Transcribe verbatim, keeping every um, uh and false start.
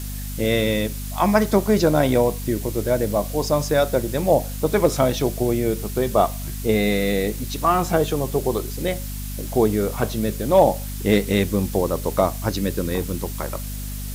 えー、あんまり得意じゃないよっていうことであれば、好酸性あたりでも例えば最初こういう例えば、えー、一番最初のところですね、こういう初めての英文法だとか初めての英文読解だと